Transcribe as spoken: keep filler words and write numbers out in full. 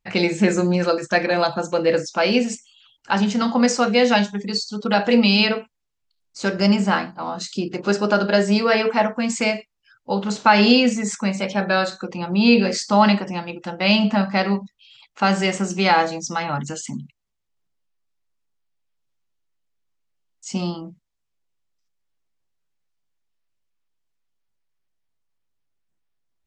aqueles resuminhos lá do Instagram, lá com as bandeiras dos países, a gente não começou a viajar, a gente preferiu se estruturar primeiro, se organizar. Então, acho que depois de voltar do Brasil, aí eu quero conhecer outros países, conhecer aqui a Bélgica, que eu tenho amigo, a Estônia, que eu tenho amigo também, então eu quero fazer essas viagens maiores, assim. Sim,